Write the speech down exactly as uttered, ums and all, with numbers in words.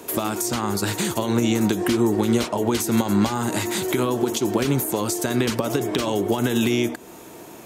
Five times, ay, only in the groove when you're always in my mind. Ay, girl, what you waiting for? Standing by the door, wanna leave.